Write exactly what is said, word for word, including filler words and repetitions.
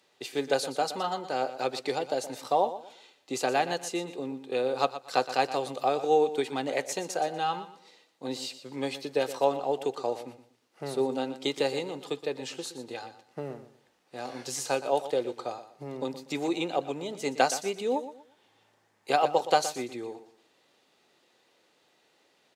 ich will das und das machen, da habe ich gehört, da ist eine Frau, die ist alleinerziehend und äh, habe gerade dreitausend Euro durch meine AdSense-Einnahmen und ich möchte der Frau ein Auto kaufen. Hm. So, und dann geht er hin und drückt er den Schlüssel in die Hand. Hm. Ja, und das ist halt auch der Luca. Hm. Und die, wo ihn abonnieren, sehen das Video, ja, aber auch das Video.